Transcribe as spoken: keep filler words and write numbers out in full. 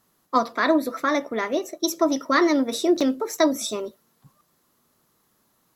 odparł zuchwale kulawiec i z powikłanym wysiłkiem powstał z ziemi.